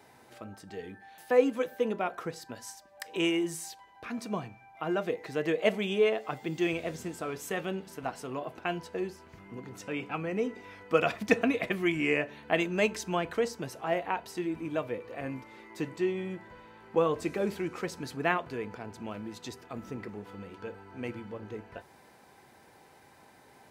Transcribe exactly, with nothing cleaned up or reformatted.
fun to do. Favourite thing about Christmas is pantomime. I love it because I do it every year. I've been doing it ever since I was seven, so that's a lot of pantos. I'm not going to tell you how many, but I've done it every year and it makes my Christmas. I absolutely love it. And to do, well, to go through Christmas without doing pantomime is just unthinkable for me, but maybe one day.